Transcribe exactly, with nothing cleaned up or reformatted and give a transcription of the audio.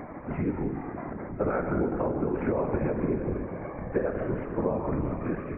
Tipo, trago ao meu jovem amigo versos próprios desse